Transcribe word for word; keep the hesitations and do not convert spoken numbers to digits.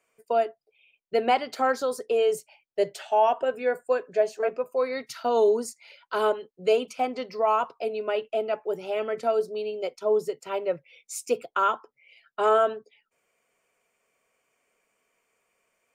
foot. The metatarsals is the top of your foot, just right before your toes. Um, they tend to drop, and you might end up with hammer toes, meaning that toes that kind of stick up. Um,